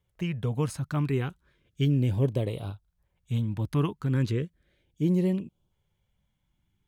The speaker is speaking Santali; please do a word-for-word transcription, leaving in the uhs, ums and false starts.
ᱞᱟᱹᱠᱛᱤ ᱰᱚᱜᱚᱨ ᱥᱟᱠᱟᱢ ᱨᱮᱭᱟᱜ ᱤᱧ ᱱᱮᱦᱚᱨ ᱫᱟᱲᱮᱭᱟᱜᱼᱟ ᱾ ᱤᱧ ᱵᱚᱛᱚᱨᱚᱜ ᱠᱟᱱᱟ ᱡᱮ ᱤᱧᱨᱮᱱ